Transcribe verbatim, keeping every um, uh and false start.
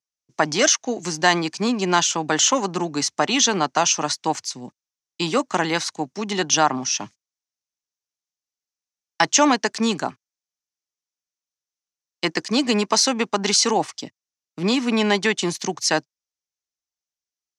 поддержку в издании книги нашего большого друга из Парижа Наташу Ростовцеву и ее королевского пуделя Джармуша. О чем эта книга? Эта книга не пособие по дрессировке. В ней вы не найдете инструкции